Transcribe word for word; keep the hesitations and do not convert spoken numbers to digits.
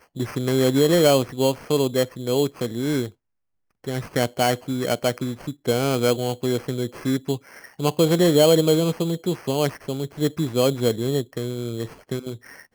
Esse meio ali é legal, se igual você falou Death Note ali, tem acho que ataque, ataque de titãs, alguma coisa assim do tipo. É uma coisa legal ali, mas eu não sou muito fã, acho que são muitos episódios ali, né? Tem, acho que tem